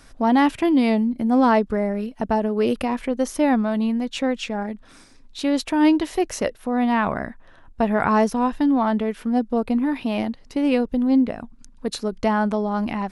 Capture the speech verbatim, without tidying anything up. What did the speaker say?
One afternoon, in the library, about a week after the ceremony in the churchyard, she was trying to fix it for an hour, but her eyes often wandered from the book in her hand to the open window, which looked down the long avenue.